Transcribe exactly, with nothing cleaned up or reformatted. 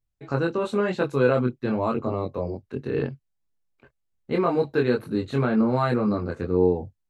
風通しのいいシャツを選ぶっていうのはあるかなとは思ってて、今持ってるやつでいちまいノンアイロンなんだけど、